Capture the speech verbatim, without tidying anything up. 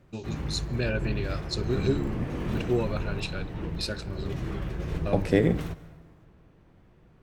Mehr oder weniger. So hö hö mit hoher Wahrscheinlichkeit. Ich sag's mal so. Ähm Okay.